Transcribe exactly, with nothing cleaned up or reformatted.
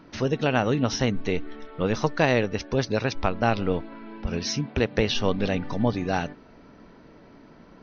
fue declarado inocente, lo dejó caer después de respaldarlo por el simple peso de la incomodidad.